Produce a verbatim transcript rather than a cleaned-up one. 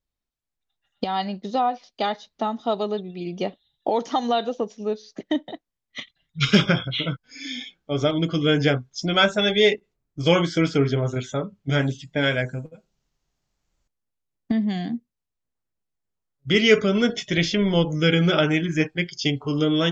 Yani güzel, gerçekten havalı bir bilgi. Ortamlarda satılır. O zaman bunu kullanacağım. Şimdi ben sana bir zor bir soru soracağım hazırsan. Mühendislikten alakalı. Hı hı. Bir yapının titreşim modlarını analiz etmek için kullanılan